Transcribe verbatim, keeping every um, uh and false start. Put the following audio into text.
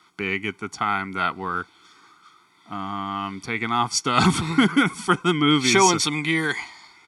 big at the time that were um, taking off stuff for the movies. Showing some gear.